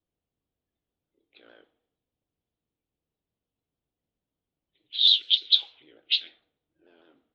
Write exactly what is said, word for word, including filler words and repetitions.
Go. Just switch the top view actually. Um,